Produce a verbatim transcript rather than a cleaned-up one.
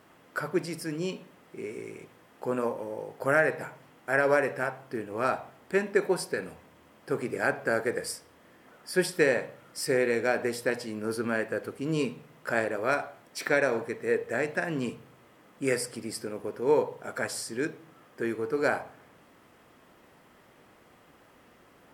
確実に、えー、この来られた現れたというのはペンテコステの時であったわけです。そして聖霊が弟子たちに臨まれた時に彼らは力を受けて大胆にイエス・キリストのことを証しするということが